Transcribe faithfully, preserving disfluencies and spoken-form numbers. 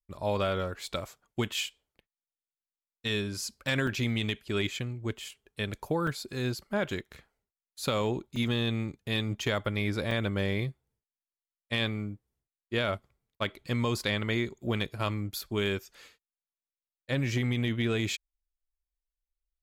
all that other stuff, which is energy manipulation, which in course is magic. So even in Japanese anime, and yeah, like in most anime, when it comes with energy manipulation,